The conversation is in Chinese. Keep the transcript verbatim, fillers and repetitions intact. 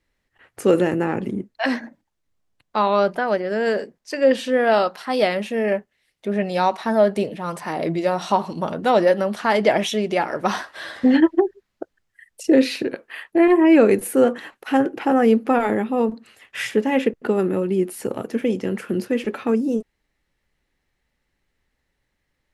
坐在那里。哦，但我觉得这个是攀岩是，就是你要攀到顶上才比较好嘛。但我觉得能攀一点儿是一点儿吧。确实，但是还有一次攀攀到一半儿，然后实在是根本没有力气了，就是已经纯粹是靠意